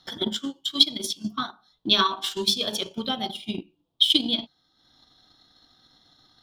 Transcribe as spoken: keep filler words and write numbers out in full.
可能出出现的情况，你要熟悉而且不断的去训练。